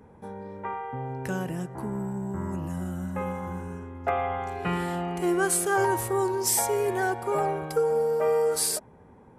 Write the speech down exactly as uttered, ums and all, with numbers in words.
Caracola, te vas, Alfonsina, con tus